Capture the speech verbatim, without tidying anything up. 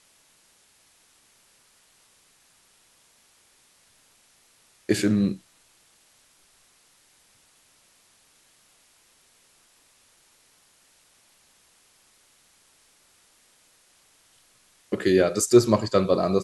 Ist im, okay, ja, das, das mache ich dann wann anders.